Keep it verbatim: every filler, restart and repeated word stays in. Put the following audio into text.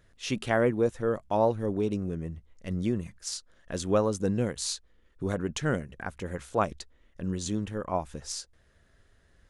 She carried with her all her waiting women and eunuchs, as well as the nurse, who had returned after her flight and resumed her office.